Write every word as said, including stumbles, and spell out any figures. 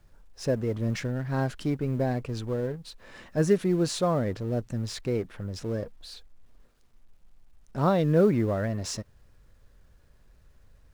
said the adventurer, half keeping back his words, as if he was sorry to let them escape from his lips. "I know you are innocent."